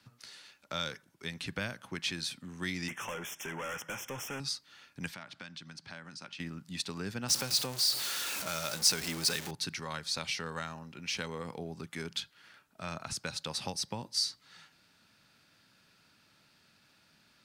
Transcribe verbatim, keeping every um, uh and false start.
uh, in Quebec, which is really close to where asbestos is. And in fact, Benjamin's parents actually used to live in asbestos. Uh, and so he was able to drive Sasha around and show her all the good uh, asbestos hotspots.